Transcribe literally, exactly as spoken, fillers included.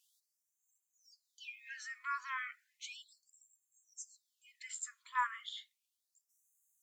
There's another genie in a distant planet.